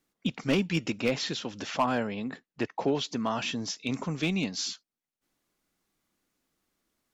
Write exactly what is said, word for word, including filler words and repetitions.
It may be the gases of the firing that caused the Martians inconvenience.